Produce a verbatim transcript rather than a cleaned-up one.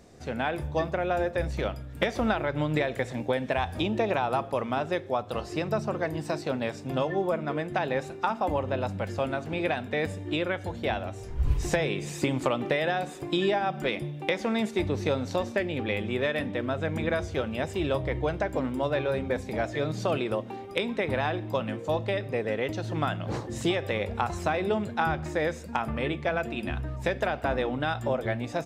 contra la detención. Es una red mundial que se encuentra integrada por más de cuatrocientas organizaciones no gubernamentales a favor de las personas migrantes y refugiadas. seis. Sin Fronteras I A P. Es una institución sostenible, líder en temas de migración y asilo que cuenta con un modelo de investigación sólido e integral con enfoque de derechos humanos. siete. Asylum Access América Latina. Se trata de una organización